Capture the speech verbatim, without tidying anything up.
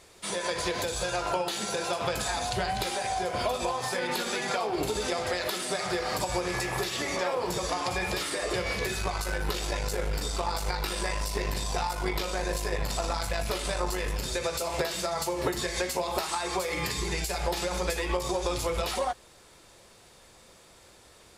Image shifters and a bow pieces of an abstract collective. A Los Angeles though, with a young man's perspective of what he thinks is kingdom. The bomb is effective, it's rocking and protective. Five got connection, God we the medicine. A line that's a veteran. Never thought that sign would project across the highway. Eating Taco Bell for the name of brothers with the front.